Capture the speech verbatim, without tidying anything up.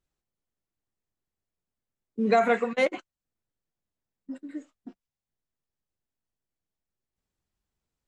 Um lugar para comer?